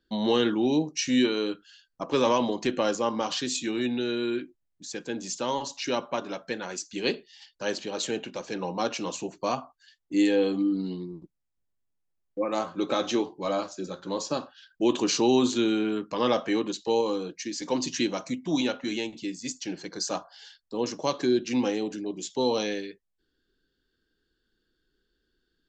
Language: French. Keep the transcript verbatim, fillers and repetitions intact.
moins lourd. Tu, euh, après avoir monté, par exemple, marché sur une euh, certaine distance, tu n'as pas de la peine à respirer. Ta respiration est tout à fait normale, tu n'en souffres pas. Et euh, voilà, le cardio, voilà, c'est exactement ça. Autre chose, euh, pendant la période de sport, euh, tu, c'est comme si tu évacues tout, il n'y a plus rien qui existe, tu ne fais que ça. Donc, je crois que d'une manière ou d'une autre, le sport est